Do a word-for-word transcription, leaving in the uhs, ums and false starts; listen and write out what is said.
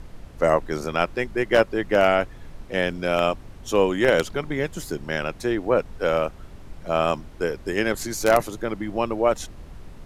Falcons, and I think they got their guy. And uh, so, yeah, it's going to be interesting, man. I tell you what, uh, um, the the N F C South is going to be one to watch